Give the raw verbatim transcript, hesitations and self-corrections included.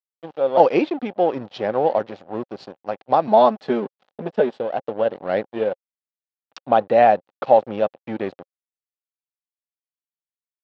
Like, oh, Asian people in general are just ruthless. Like, my mom, too. Let me tell you, so at the wedding, right? Yeah. My dad called me up a few days before.